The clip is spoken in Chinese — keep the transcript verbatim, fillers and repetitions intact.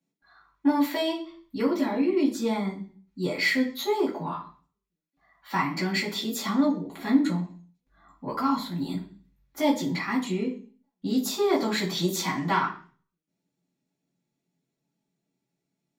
莫非有点预见也是罪过？反正是提前了五分钟。我告诉您，在警察局，一切都是提前的。